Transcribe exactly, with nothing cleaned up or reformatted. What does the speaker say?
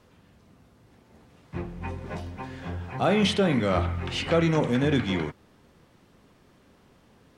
アインシュタインが光のエネルギーを